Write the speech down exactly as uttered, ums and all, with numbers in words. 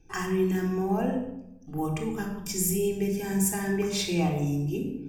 Arena Mall bw'otuuka ku kizimbe kya Nsambya Sharing